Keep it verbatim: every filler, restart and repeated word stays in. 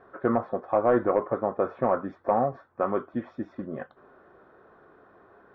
exactement son travail de représentation à distance d'un motif sicilien.